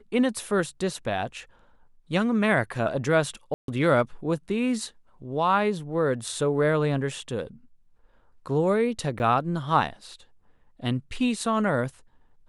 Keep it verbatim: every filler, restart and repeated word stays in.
In its first dispatch, Young America addressed Old Europe with these wise words so rarely understood: "Glory to God in the highest, and peace on earth